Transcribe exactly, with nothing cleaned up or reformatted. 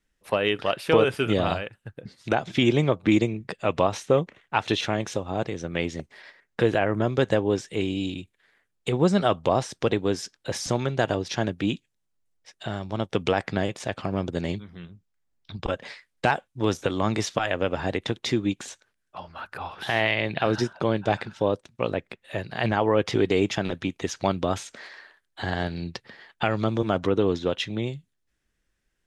played. Like, sure, But this isn't yeah, right. that feeling of beating a boss though, after trying so hard is amazing. Because I remember there was a, it wasn't a boss, but it was a summon that I was trying to beat. Um, one of the Black Knights, I can't remember the name, hmm but that was the longest fight I've ever had. It took two weeks. Oh my gosh. And I was just going back and forth for like an, an hour or two a day trying to beat this one boss. And I remember my brother was watching me